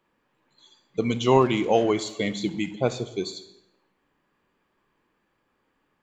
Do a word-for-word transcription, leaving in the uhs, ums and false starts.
The majority always claims to be pacifist.